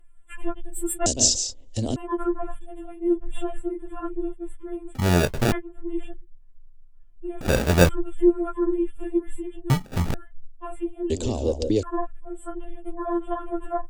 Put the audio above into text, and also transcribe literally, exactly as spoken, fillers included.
That's an un- They call it three